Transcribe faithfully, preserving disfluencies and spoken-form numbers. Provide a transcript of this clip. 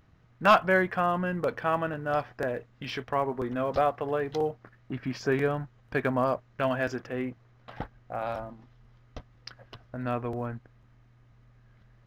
Not very common, but common enough that you should probably know about the label. If you see them, pick them up. Don't hesitate. Um, another one.